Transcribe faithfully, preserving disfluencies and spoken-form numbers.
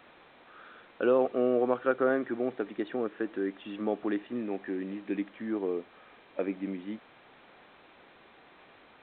Alors on remarquera quand même que bon, cette application est faite euh, exclusivement pour les films, donc euh, une liste de lecture euh, avec des musiques.